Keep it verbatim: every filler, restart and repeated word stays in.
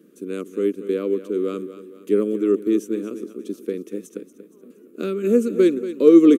are now free to be able to um, get on with the repairs in their houses, which is fantastic. Um, it hasn't been overly